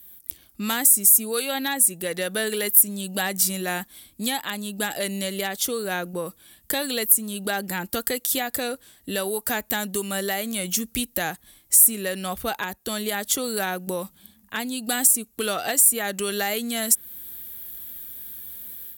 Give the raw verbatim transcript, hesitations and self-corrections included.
Mars si woyɔna zi geɖe be ɣletinyigba dzĩ la nye anyigba enelia tso ɣea gbɔ, ke ɣletinyigba gãtɔ kekeake le wo katã dome lae nye Jupiter si le nɔƒe atɔ̃lia tso ɣea gbɔ. Anyigba si kplɔ esia ɖo lae nye